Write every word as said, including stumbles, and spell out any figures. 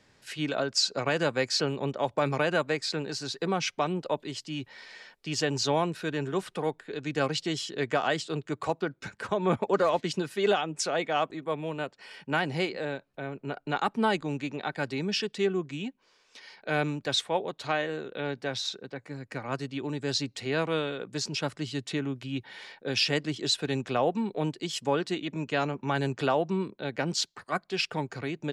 viel als Räder wechseln. Und auch beim Räderwechseln ist es immer spannend, ob ich die, die Sensoren für den Luftdruck wieder richtig geeicht und gekoppelt bekomme oder ob ich eine Fehleranzeige habe über Monat. Nein, hey, äh, eine Abneigung gegen akademische Theologie, ähm, das Vorurteil, äh, dass äh, gerade die universitäre wissenschaftliche Theologie äh, schädlich ist für den Glauben. Und ich wollte eben gerne meinen Glauben äh, ganz praktisch, konkret mit